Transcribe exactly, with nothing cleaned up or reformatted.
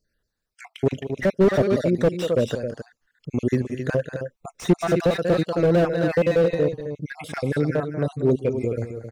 इसी तरह रहता है मरीज भी कहता है अच्छी बात है, मैंने अपने शामिल में अपना गोल कर दिया है।